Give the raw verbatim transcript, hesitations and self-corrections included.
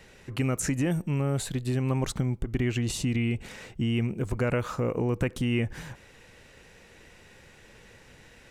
геноциде на Средиземноморском побережье Сирии и в горах Латакии.